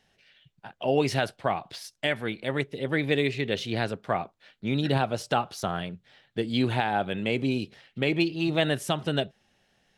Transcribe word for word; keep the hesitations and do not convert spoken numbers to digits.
always has props. Every every every video she does, she has a prop. You need to have a stop sign that you have, and maybe maybe even it's something that